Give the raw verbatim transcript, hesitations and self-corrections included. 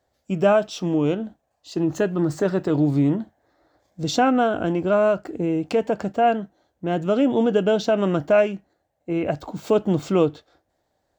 היא דעת שמואל, שנמצאת במסכת עירובין, ושם אני אקרא קטע קטן מהדברים, הוא מדבר שם מתי התקופות נופלות.